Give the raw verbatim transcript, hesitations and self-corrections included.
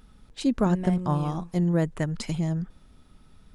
She brought Menu. them all and read them to him.